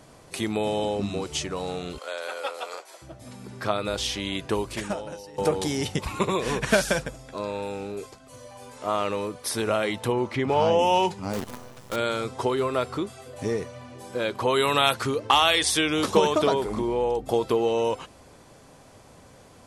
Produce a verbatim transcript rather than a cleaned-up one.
気ももちろん、えー、悲しい時も時、うん、あの辛い時も、はいはい、えー、こよなく、えええー、こよなく愛することをことを